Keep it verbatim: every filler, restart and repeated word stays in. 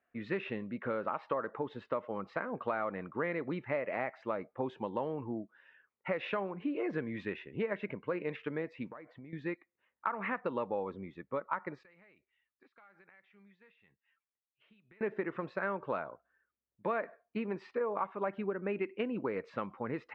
musician because I started posting stuff on SoundCloud. And granted, we've had acts like Post Malone who has shown he is a musician. He actually can play instruments. He writes music. I don't have to love all his music, but I can say, hey, this guy's an actual musician. He benefited from SoundCloud. But even still, I feel like he would have made it anyway at some point. His